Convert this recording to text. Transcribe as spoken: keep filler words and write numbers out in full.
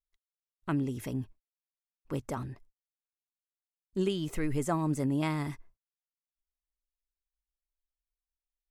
I'm leaving. We're done. Lee threw his arms in the air.